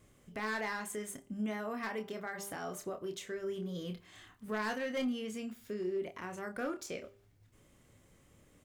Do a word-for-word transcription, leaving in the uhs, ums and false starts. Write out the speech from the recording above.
badasses know how to give ourselves what we truly need rather than using food as our go-to.